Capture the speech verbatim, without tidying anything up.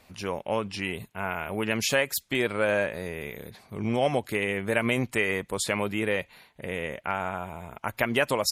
Oggi a William Shakespeare, eh, un uomo che veramente possiamo dire eh, ha, ha cambiato la